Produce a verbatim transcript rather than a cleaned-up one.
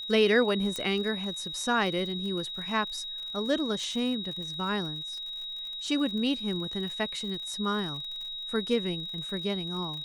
Later, when his anger had subsided and he was perhaps a little ashamed of his violence, she would meet him with an affectionate smile, forgiving and forgetting all.